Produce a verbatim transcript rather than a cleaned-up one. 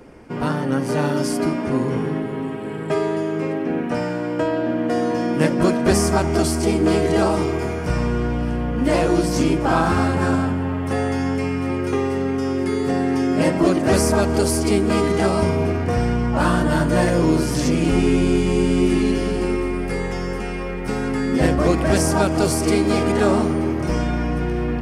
Pána zástupu. Neboť bez svatosti nikdo neuzdí Pána. Neboť bez svatosti nikdo Pána neuzdí. Neboť bez svatosti nikdo